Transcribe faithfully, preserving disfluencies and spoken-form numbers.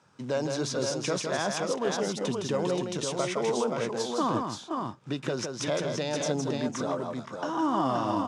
then just, just, just ask the listeners to donate to Special Olympics, huh, huh. because Ted Danson would be proud of you.